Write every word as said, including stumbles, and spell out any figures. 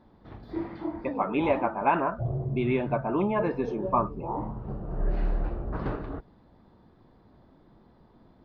De familia catalana, vivió en Cataluña desde su infancia.